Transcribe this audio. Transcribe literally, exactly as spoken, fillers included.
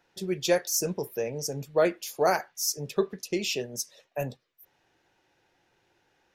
to reject simple things and write tracts, interpretations, and